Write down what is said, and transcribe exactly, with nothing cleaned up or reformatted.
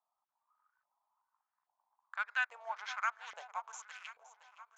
Когда ты можешь работать побыстрее?